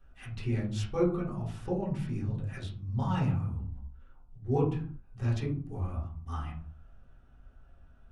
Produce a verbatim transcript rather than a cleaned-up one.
and he had spoken of Thornfield as my home. Would that it were mine.